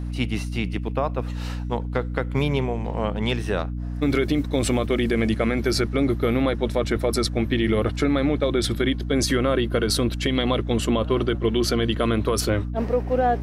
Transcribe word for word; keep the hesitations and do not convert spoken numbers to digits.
пятидесяти депутатов, ну, как, как минимум, нельзя. Între timp, consumatorii de medicamente se plâng că nu mai pot face față scumpirilor. Cel mai mult au de suferit pensionarii, care sunt cei mai mari consumatori de produse medicamentoase. Am procurat